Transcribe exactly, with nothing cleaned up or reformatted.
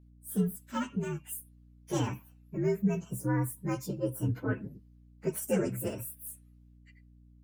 Since Patnaik's death, the movement has lost much of its importance, but still exists.